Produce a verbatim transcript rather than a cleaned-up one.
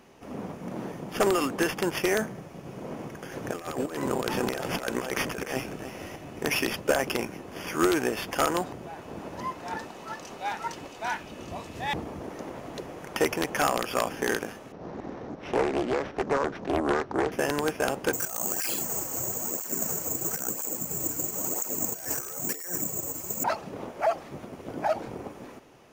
Some little distance here. Got a lot of wind noise in the outside mics today. Here she's backing through this tunnel. We're taking the collars off here to show that yes, the dogs do work with and without the collars.